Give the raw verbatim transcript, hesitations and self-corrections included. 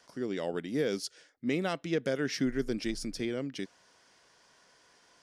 clearly already is, may not be a better shooter than Jason Tatum. J-